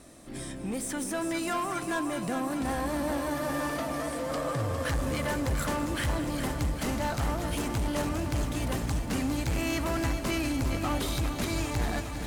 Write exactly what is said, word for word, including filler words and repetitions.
میسوزم یارم دانه همیرم میخوام همیرم میره آهی دلم بگیره بمیری و نبینی عاشقی